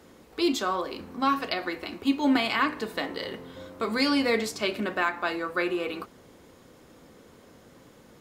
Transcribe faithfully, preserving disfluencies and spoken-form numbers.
Be jolly, laugh at everything. People may act offended, but really they're just taken aback by your radiating